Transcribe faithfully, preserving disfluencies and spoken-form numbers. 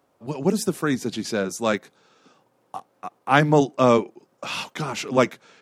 what, what is the phrase that she says? Like, I'm a, uh, oh gosh, like